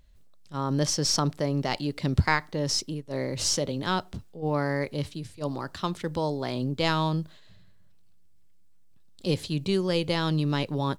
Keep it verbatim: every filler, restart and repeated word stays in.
Um, this is something that you can practice either sitting up or if you feel more comfortable laying down. If you do lay down, you might want